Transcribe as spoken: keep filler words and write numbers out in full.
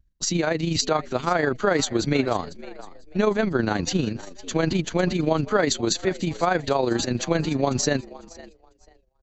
C I D stock. The higher price was made on November nineteenth, twenty twenty-one. Price was fifty-five dollars and twenty-one cents.